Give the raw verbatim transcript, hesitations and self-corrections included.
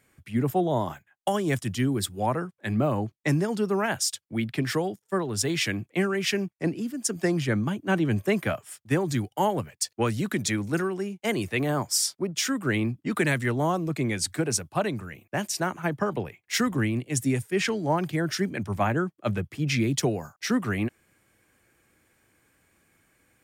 beautiful lawn. All you have to do is water and mow, and they'll do the rest. Weed control, fertilization, aeration, and even some things you might not even think of. They'll do all of it, while you can do literally anything else. With TruGreen, you can have your lawn looking as good as a putting green. That's not hyperbole. TruGreen is the official lawn care treatment provider of the P G A Tour. TruGreen